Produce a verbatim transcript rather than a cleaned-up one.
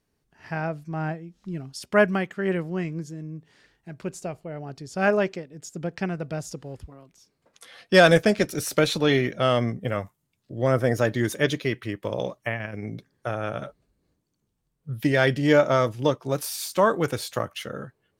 have my, you know, spread my creative wings and, and put stuff where I want to. So I like it. It's the kind of the best of both worlds. Yeah. And I think it's especially, um, you know, one of the things I do is educate people, and uh, the idea of, look, let's start with a structure